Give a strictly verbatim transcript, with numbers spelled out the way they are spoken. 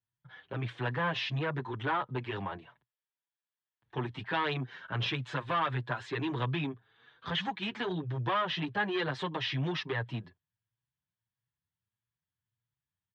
למפלגה השנייה בגודלה בגרמניה. פוליטיקאים, אנשי צבא ותעשיינים רבים חשבו כי היטלר הוא בובה שניתן יהיה לעשות בה שימוש בעתיד.